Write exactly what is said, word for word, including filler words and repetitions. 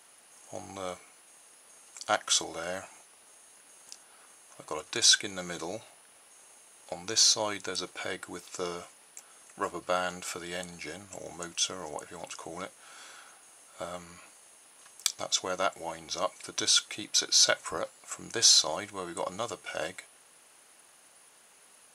on the axle there. I've got a disc in the middle. On this side there's a peg with the rubber band for the engine or motor or whatever you want to call it. Um, that's where that winds up. The disc keeps it separate from this side where we've got another peg